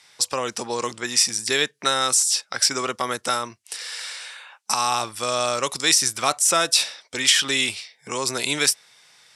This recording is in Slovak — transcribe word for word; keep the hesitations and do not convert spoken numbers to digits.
Rozprávali, to bol rok dvetisícdevätnásť, ak si dobre pamätám. A v roku dvetisícdvadsať prišli rôzne investície